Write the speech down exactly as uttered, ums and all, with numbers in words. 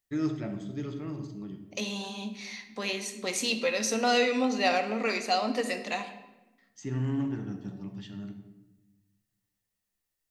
Tiene los planos, ¿tú tienes los planos o los tengo yo? Eh, pues, pues sí, pero eso no debimos de haberlo revisado antes de entrar. Sí, no, no, no, pero, pero, pero te lo pasaron algo.